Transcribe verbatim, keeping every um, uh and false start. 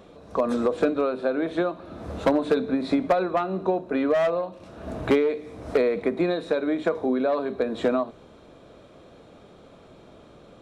Con los centros de servicio somos el principal banco privado que, eh, que tiene el servicio a jubilados y pensionados.